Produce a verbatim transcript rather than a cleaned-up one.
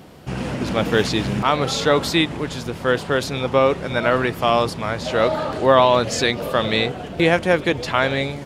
This is my first season. I'm a stroke seat, which is the first person in the boat, and then everybody follows my stroke. We're all in sync from me. You have to have good timing.